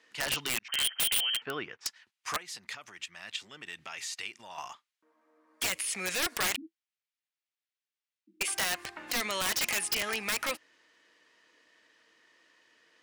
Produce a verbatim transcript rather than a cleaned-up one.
Casualty affiliates. Price and coverage match limited by state law. Get smoother, bright step. Dermalogica's daily micro